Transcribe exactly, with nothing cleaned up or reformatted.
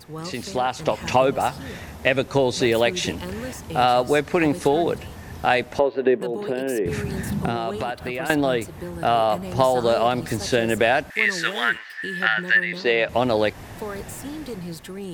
Since last October, ever calls the election. Uh, we're putting forward a positive alternative, uh, but the only uh, poll that I'm concerned about is the one uh, that is there on election. For it seemed in his dream